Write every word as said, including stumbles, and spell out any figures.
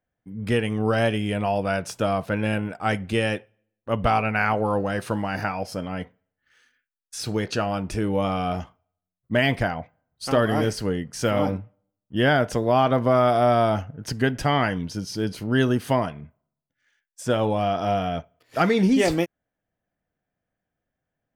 getting ready and all that stuff. And then I get about an hour away from my house and I switch on to uh, Mancow starting right. this week. So fun. yeah, it's a lot of, uh, uh, it's good times. It's, it's really fun. So, uh, uh I mean, he's, yeah, man-